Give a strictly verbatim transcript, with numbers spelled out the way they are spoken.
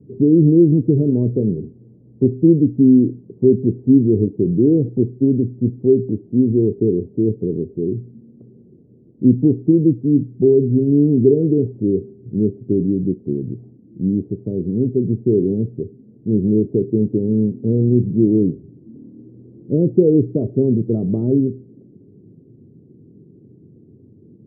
fez mesmo que remotamente. Por tudo que foi possível receber, por tudo que foi possível oferecer para vocês e por tudo que pôde me engrandecer nesse período todo. E isso faz muita diferença nos meus setenta e um anos de hoje. Essa é a estação de trabalho